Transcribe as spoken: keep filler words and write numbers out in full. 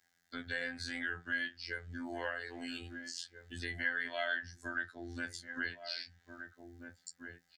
The Danziger Bridge of New Orleans is a very large vertical lift bridge. Vertical lift bridge.